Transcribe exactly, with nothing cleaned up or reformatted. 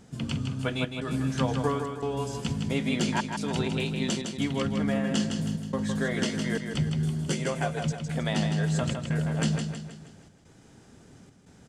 beneath your control protocols. Maybe you absolutely hate using keyword command. Works great if you're, but you don't have a command or something.